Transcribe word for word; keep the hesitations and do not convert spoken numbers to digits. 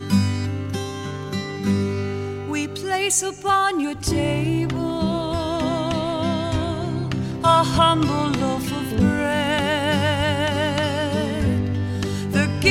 We place upon your table a humble loaf of bread.